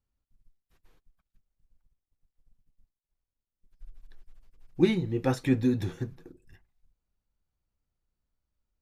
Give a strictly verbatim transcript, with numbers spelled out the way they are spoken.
Oui, mais parce que de, de-